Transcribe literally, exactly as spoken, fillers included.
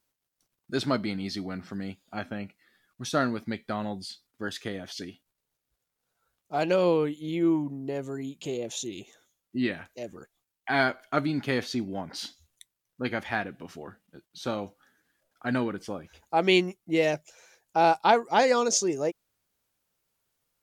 This might be an easy win for me, I think. We're starting with McDonald's versus K F C. I know you never eat K F C. Yeah. Ever. Uh, I've eaten K F C once. Like, I've had it before. So, I know what it's like. I mean, yeah. Uh, I I honestly like